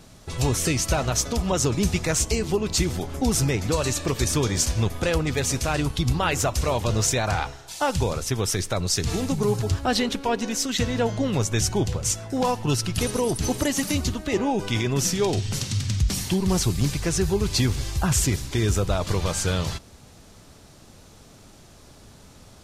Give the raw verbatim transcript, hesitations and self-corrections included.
Você está nas Turmas Olímpicas Evolutivo, os melhores professores no pré-universitário que mais aprova no Ceará. Agora, se você está no segundo grupo, a gente pode lhe sugerir algumas desculpas. O óculos que quebrou, o presidente do Peru que renunciou. Turmas Olímpicas Evolutivo, a certeza da aprovação.